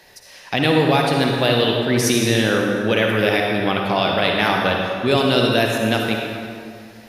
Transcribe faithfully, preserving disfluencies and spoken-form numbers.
I know we're watching them play a little preseason or whatever the heck we want to call it right now, but we all know that that's nothing